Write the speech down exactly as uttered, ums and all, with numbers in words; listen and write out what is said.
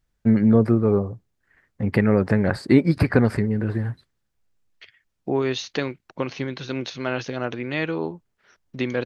No dudo en que no lo tengas. ¿Y, y qué conocimientos tienes? Pues tengo conocimientos de muchas maneras de ganar dinero, de invertir